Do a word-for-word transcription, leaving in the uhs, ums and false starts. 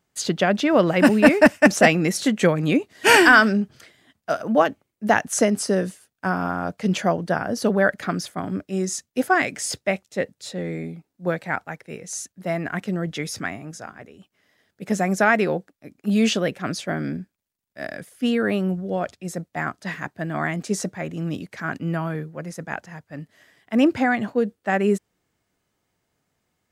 to judge you or label you. I'm saying this to join you. Um, what that sense of uh, control does, or where it comes from, is if I expect it to work out like this, then I can reduce my anxiety, because anxiety usually comes from uh, fearing what is about to happen or anticipating that you can't know what is about to happen. And in parenthood, that is